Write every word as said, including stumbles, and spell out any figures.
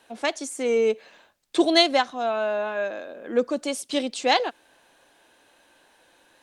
En fait, il s'est tourné vers, heu, le côté spirituel